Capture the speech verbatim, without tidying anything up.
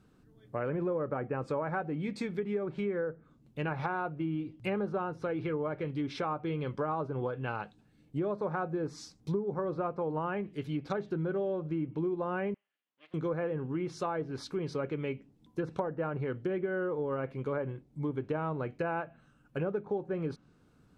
All right, let me lower it back down. So I have the YouTube video here, and I have the Amazon site here where I can do shopping and browse and whatnot. You also have this blue horizontal line. If you touch the middle of the blue line, you can go ahead and resize the screen. So I can make this part down here bigger, or I can go ahead and move it down like that. Another cool thing is